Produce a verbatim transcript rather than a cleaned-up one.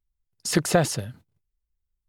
Successe.